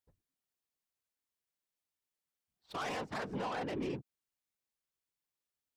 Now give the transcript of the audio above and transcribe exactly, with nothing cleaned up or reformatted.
Science has no enemy.